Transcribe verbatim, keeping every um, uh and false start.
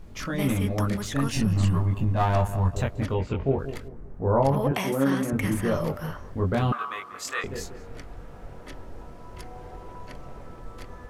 training or an extension number we can dial for technical support. We're all just learning as we go. We're bound to make mistakes.